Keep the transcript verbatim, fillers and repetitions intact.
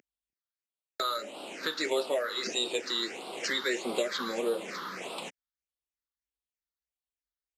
Uh, fifty horsepower A C fifty three-phase induction motor.